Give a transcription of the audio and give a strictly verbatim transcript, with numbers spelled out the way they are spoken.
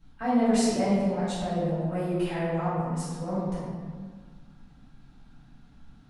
I never see anything much better than the way you carried on with Missus Wilmington.